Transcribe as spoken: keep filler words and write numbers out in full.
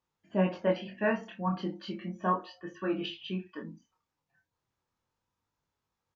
said that he first wanted to consult the Swedish chieftains.